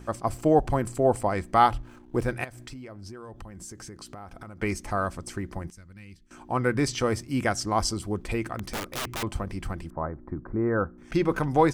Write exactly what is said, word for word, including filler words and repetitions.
a four point four five bat with an F T of zero point six six bat and a base tariff of three point seven eight. Under this choice, E GAT's losses would take until April twenty twenty-five to clear. People can voice